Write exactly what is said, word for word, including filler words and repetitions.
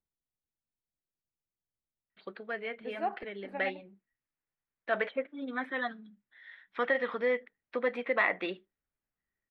الخطوبة ديت هي بالظبط ممكن اللي زي ما تبين. طب بتحسي مثلا فترة الخطوبة الخطوبة دي تبقى قد ايه؟